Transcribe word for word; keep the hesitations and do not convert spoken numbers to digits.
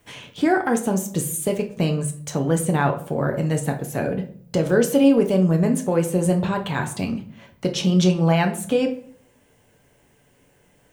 Here are some specific things to listen out for in this episode. Diversity within women's voices in podcasting, the changing landscape,